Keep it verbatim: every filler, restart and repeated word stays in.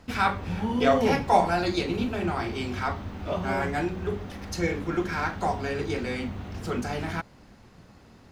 ครับเดี๋ยวแค่กรอกรายละเอียดนิดๆหน่อยๆเองครับงั้นเชิญคุณลูกค้ากรอกรายละเอียดเลยสนใจนะครับ